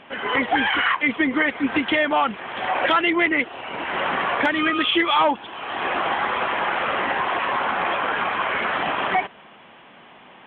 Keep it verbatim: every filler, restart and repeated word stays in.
It's been, it's been great since he came on. Can he win it? Can he win the shootout?